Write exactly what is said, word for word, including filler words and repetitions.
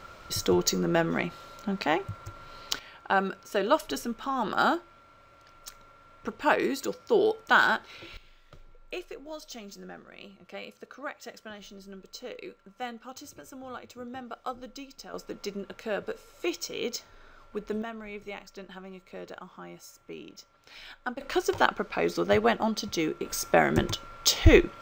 distorting the memory. Okay, um, so Loftus and Palmer proposed or thought that if it was changing the memory, okay, if the correct explanation is number two, then participants are more likely to remember other details that didn't occur but fitted with the memory of the accident having occurred at a higher speed. And because of that proposal, they went on to do experiment two.